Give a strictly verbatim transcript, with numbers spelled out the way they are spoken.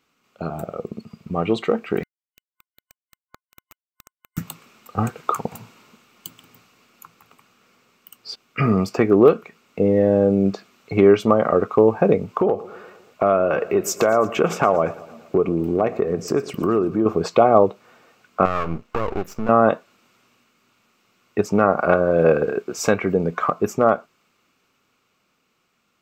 uh, modules directory. Article. So, let's take a look, and here's my article heading. Cool. Uh, it's styled just how I would like it. It's it's really beautifully styled, um, but it's not it's not uh, centered in the. It's not